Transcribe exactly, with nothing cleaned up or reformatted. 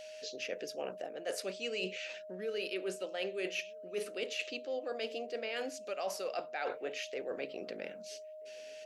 relationship is one of them. And that Swahili really, it was the language with which people were making demands, but also about which they were making demands.